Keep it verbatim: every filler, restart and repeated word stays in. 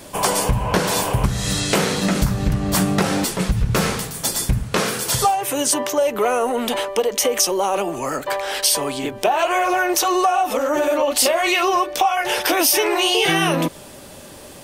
Life is a playground, but it takes a lot of work. So you better learn to love her, it'll tear you apart. 'Cause in the end